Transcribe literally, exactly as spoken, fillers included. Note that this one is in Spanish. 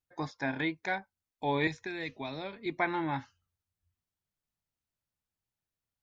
Costa Rica, oeste de Ecuador y Panamá.